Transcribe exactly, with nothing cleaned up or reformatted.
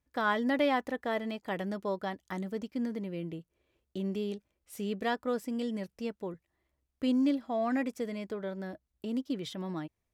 കാൽനടയാത്രക്കാരനെ കടന്നുപോകാൻ അനുവദിക്കുന്നതിനുവേണ്ടി ഇന്ത്യയിൽ സീബ്ര ക്രോസിംഗിൽ നിർത്തിയപ്പോൾ പിന്നിൽ ഹോണടിച്ചതിനെ തുടർന്ന് എനിക്ക് വിഷമമായി.